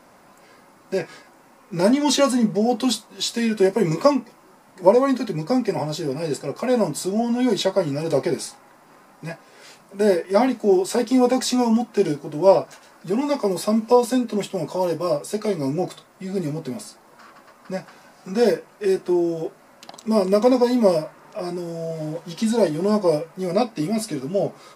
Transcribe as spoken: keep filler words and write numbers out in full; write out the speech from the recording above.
で何も知らずにぼーっとしているとやっぱり無関我々にとって無関係の話ではないですから、彼らの都合の良い社会になるだけです。ね、でやはりこう最近私が思っていることは、世の中の さんパーセント の人が変われば世界が動くというふうに思っています。ね、で、えーとまあ、なかなか今、あのー、生きづらい世の中にはなっていますけれども、